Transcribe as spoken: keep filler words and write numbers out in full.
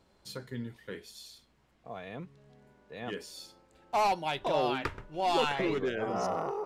Stuck in your place. Oh, I am? Damn. Yes. Oh my god. Oh, why? Look who it is. Uh,